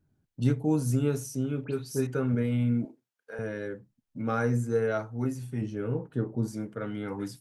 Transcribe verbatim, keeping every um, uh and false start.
De cozinha, assim, o que eu sei também é, mais é arroz e feijão, porque eu cozinho para mim arroz